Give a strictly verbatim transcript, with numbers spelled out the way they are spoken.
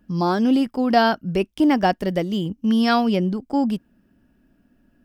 ಮಾನುಲಿ ಕೂಡ ಬೆಕ್ಕಿನ ಗಾತ್ರದಲ್ಲಿ ಮಿಯಾಂವ್ ಎಂದು ಕೂಗಿತು.